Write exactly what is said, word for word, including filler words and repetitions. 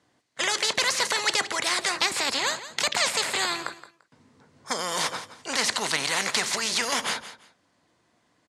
Lo vi, pero se fue muy apurado. ¿En serio? ¿Qué tal si Frank? Oh, ¿descubrirán que fui yo?